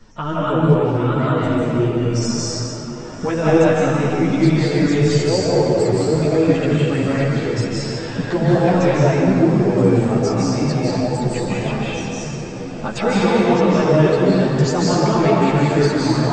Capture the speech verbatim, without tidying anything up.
ongoing non-entity whether that's in the experience or emotions, friendships, God has a word for us in these situations. At three, it wasn't to someone coming through this